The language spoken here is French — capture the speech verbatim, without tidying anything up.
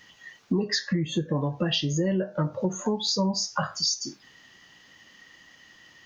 n'exclut cependant pas chez elle un profond sens artistique.